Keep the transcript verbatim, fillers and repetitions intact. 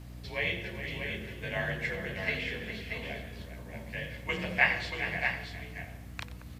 Way that, way that our interpretation is correct, okay, with the facts, with the facts we have.